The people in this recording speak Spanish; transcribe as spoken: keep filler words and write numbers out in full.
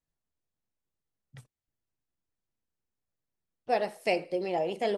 Perfecto, y mira, viniste al